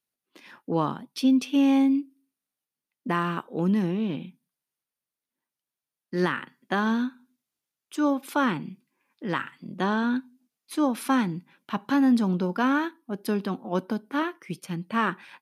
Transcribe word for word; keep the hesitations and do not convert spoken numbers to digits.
我今天 나 오늘 懒得做饭懒得做饭밥하는 정도가 어쩔 정 어떻다 귀찮다